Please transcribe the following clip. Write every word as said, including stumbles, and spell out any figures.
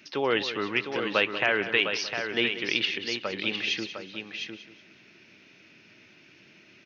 Stories were written by Cary Bates, with later issues by Jim Shooter.